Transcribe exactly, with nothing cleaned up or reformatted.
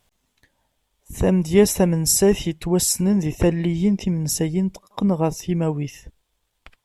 Tamedyazt tamensat yettwassnen di talliyin timensayin teqqen ɣer timawit.